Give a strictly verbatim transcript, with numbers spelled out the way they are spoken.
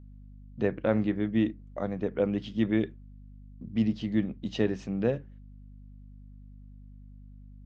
Deprem gibi bir hani depremdeki gibi bir iki gün içerisinde